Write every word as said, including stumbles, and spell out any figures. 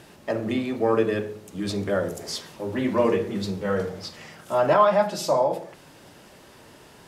and reworded it using variables, or rewrote it using variables. Uh, now I have to solve